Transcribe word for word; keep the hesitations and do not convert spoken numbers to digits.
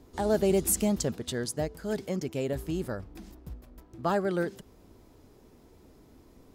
elevated skin temperatures that could indicate a fever, viral alert